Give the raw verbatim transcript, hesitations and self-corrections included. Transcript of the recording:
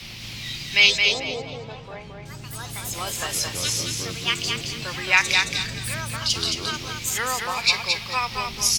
Maybe. Blood vessels. The reaction. The reaction. Neurological problems.